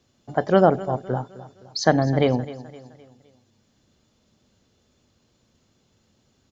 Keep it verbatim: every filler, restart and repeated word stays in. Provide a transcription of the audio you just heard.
patró del poble, Sant Andreu.